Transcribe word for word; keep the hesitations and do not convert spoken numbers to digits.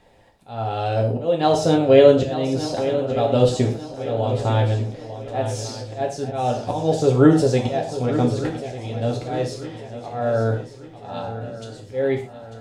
Uh, Willie Nelson, Waylon Jennings, Waylon about those two for a long time, and that's that's about almost as roots as it gets when it comes to Kentucky. And those guys are uh, just very